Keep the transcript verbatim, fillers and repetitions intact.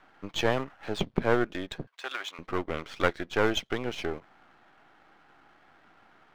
Cham has parodied television programs like The Jerry Springer Show.